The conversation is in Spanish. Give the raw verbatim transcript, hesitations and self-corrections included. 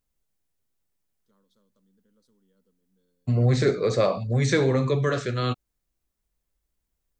Claro, o sea, también tener la seguridad también de, de Muy, se- o sea, muy seguro en comparación a